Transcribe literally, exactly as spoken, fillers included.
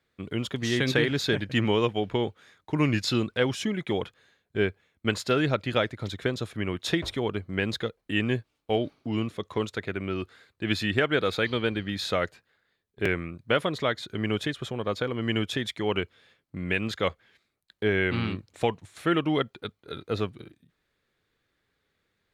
ønsker vi ikke talesætte de måder, hvorpå kolonitiden er usynliggjort, øh, men stadig har direkte konsekvenser for minoritetsgjorte mennesker inde og uden for Kunstakademiet. Det vil sige, her bliver der altså ikke nødvendigvis sagt, øh, hvad for en slags minoritetspersoner, der taler med minoritetsgjorte mennesker. Øh, mm. for, føler du, at, at, at altså...